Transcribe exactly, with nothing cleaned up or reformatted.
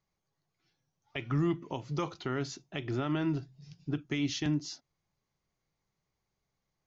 A group of doctors examined the patients.